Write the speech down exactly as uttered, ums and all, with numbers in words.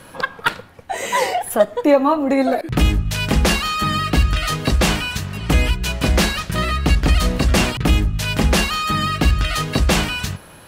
சத்தியமா முடியல.